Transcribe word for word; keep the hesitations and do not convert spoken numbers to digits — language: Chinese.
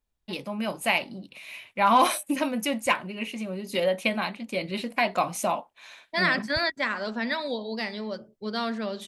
也都没有在意。然后他们就讲这个事情，我就觉得天哪，这简直是太搞笑了。天哪，嗯真的假的？反正我我感觉我我到时候去